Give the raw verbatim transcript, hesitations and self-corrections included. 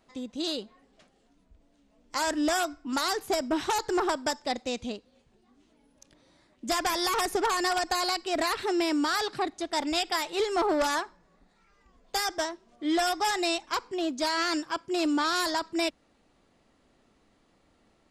थी और लोग माल से बहुत मोहब्बत करते थे। जब अल्लाह सुब्हानहू व तआला की राह में माल खर्च करने का इल्म हुआ, तब लोगों ने अपनी जान, अपने माल, अपने